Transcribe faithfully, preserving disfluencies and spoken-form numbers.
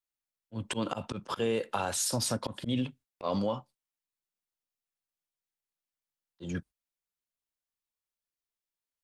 On tourne à peu près à cent cinquante mille par mois. Et du